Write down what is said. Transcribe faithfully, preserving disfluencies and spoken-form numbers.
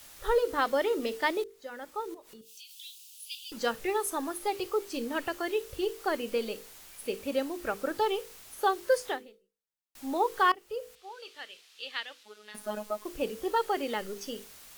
ଏଭଳି ଭାବରେ ମେକାନିକ୍ ଜଣକ ମୋ ଇଞ୍ଜିନ୍ର ସେହି ଜଟିଳ ସମସ୍ୟାଟିକୁ ଚିହ୍ନଟ କରି ଠିକ୍ କରିଦେଲେ। ସେଥିରେ ମୁଁ ପ୍ରକୃତରେ ସନ୍ତୁଷ୍ଟ ହେଲି। ମୋ କାର୍ଟି ପୁଣି ଥରେ ଏହାର ପୁରୁଣା ସ୍ୱରୂପକୁ ଫେରିଥିବା ପରି ଲାଗୁଛି।